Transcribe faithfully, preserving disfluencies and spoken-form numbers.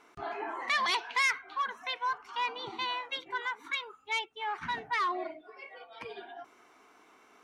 Dyweda wrthi fod gen i hen ddigon o ffrindiau, diolch yn fawr.